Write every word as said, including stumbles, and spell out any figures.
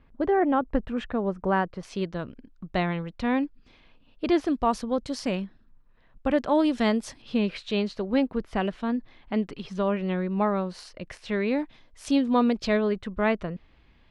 Whether or not Petrushka was glad to see the Baron return, it is impossible to say. But at all events, he exchanged a wink with Selifan, and his ordinary morose exterior seemed momentarily to brighten.